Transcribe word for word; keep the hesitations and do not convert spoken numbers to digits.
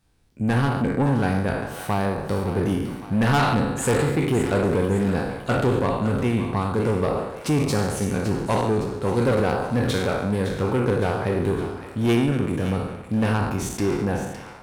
ꯅꯍꯥꯛꯅ ꯑꯣꯟꯂꯥꯏꯟꯗ ꯐꯥꯏꯜ ꯇꯧꯔꯕꯗꯤ ꯅꯍꯥꯛꯅ ꯁꯔꯇꯤꯐꯤꯀꯦꯠ ꯑꯗꯨꯒ ꯂꯣꯏꯅꯅ ꯑꯇꯣꯞꯄ ꯃꯇꯦꯡ ꯄꯥꯡꯒꯗꯧꯕ ꯆꯦ-ꯆꯥꯡꯁꯤꯡ ꯑꯗꯨ ꯑꯞꯂꯣꯗ ꯇꯧꯒꯗꯕ꯭ꯔꯥ ꯅꯠꯇ꯭ꯔꯒ ꯃꯦꯜ ꯇꯧꯒꯗꯕ꯭ꯔꯥ ꯍꯥꯏꯕꯗꯨ ꯌꯦꯡꯅꯕꯒꯤꯗꯃꯛ ꯅꯍꯥꯛꯀꯤ ꯁ꯭ꯇꯦꯠꯅ